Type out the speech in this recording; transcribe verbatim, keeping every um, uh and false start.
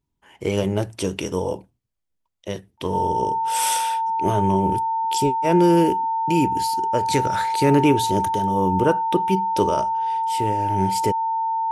映画になっちゃうけど、えっと、あの、キアヌ・リーブス、あ、違うか、キアヌ・リーブスじゃなくて、あの、ブラッド・ピットが主演して